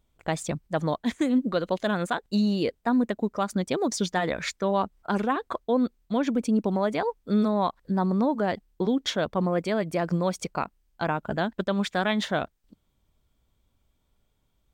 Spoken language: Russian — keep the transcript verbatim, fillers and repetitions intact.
в подкасте давно, года полтора назад, и там мы такую классную тему обсуждали, что рак, он, может быть, и не помолодел, но намного лучше помолодела диагностика рака, да, потому что раньше